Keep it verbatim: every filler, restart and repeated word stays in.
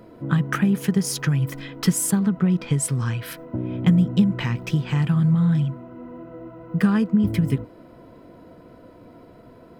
I pray for the strength to celebrate his life and the impact he had on mine. Guide me through the